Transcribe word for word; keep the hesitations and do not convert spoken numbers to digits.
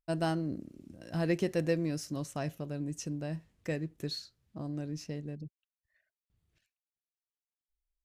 Neden hareket edemiyorsun o sayfaların içinde? Gariptir onların şeyleri.